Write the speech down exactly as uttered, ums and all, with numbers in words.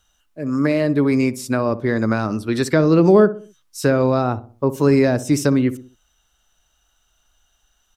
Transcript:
And man, do we need snow up here in the mountains. We just got a little more. So uh, hopefully uh, see some of you